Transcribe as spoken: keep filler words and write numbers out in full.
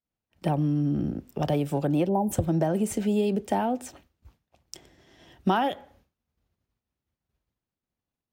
dan wat je voor een Nederlandse of een Belgische V A betaalt. Maar